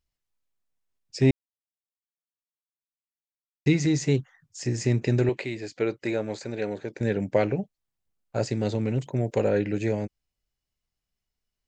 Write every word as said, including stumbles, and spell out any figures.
Sí, sí, sí, sí, sí, sí entiendo lo que dices, pero digamos tendríamos que tener un palo, así más o menos como para irlo llevando.